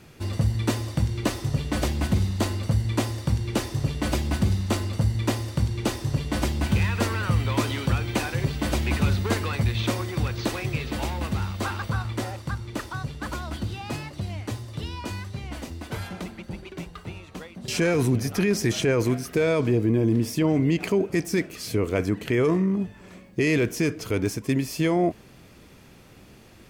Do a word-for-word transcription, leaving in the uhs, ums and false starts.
Chères auditrices et chers auditeurs, bienvenue à l'émission Micro-éthique sur Radio Créum. Et le titre de cette émission,